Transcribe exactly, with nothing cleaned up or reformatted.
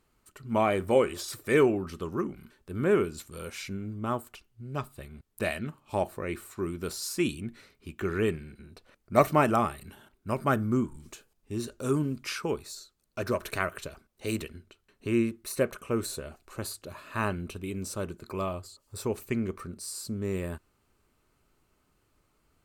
My voice filled the room. The mirror's version mouthed nothing. Then, halfway through the scene, he grinned. Not my line, not my mood, his own choice. I dropped character. He didn't. He stepped closer, pressed a hand to the inside of the glass. I saw fingerprints smear.